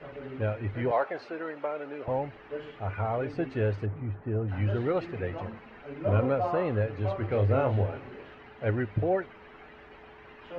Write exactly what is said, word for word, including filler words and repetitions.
Now, if you are considering buying a new home, I highly suggest that you still use a real estate agent. And I'm not saying that just because I'm one. A report